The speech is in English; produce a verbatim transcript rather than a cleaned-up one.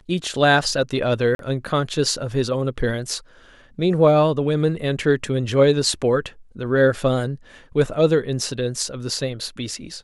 Each laughs at the other, unconscious of his own appearance. Meanwhile, the women enter to enjoy the sport, the rare fun, with other incidents of the same species.